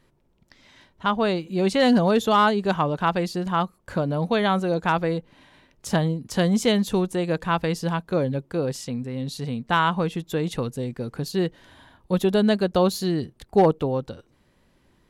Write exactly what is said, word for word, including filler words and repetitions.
他会有一些人可能会说、啊、一个好的咖啡师他可能会让这个咖啡呈呈现出这个咖啡师他个人的个性，这件事情大家会去追求这个，可是我觉得那个都是过多的。